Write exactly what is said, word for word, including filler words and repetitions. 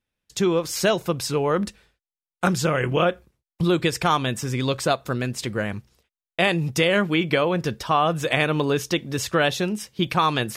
too self-absorbed. I'm sorry, what? Lucas comments as he looks up from Instagram. And dare we go into Todd's animalistic discretions? He comments,